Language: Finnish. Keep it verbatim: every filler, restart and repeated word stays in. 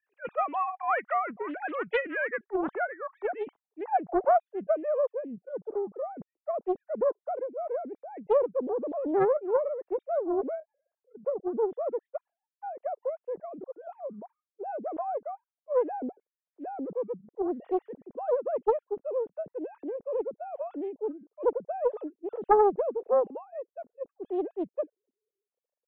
Ja samaan aikaan, kun hän on kirjaiset puusjärjestykseni, hän kuvasi sitä nelosen True Crime -katista dokkarisarjaa, missä hän kertoi muutaman nuoreksista huumeen dokutuusatusta. Eikä kuitenkaan tosiaan homma. Ja samaan aikaan, kun näemme, näemme tuota vai keskustelusta, että nyt oliko tää vaan niin kuin, oliko tää ihan suunniteltu homma, että siinä sitten